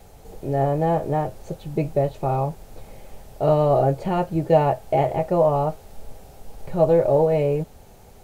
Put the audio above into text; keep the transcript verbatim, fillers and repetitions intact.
Nah, not not such a big batch file. Uh, on top you got at echo off, color O A,